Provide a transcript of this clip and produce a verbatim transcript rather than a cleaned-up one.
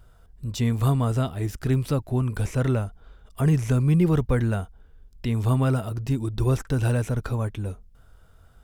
जेव्हा माझा आईस्क्रीमचा कोन घसरला आणि जमिनीवर पडला तेव्हा मला अगदी उद्ध्वस्त झाल्यासारखं वाटलं.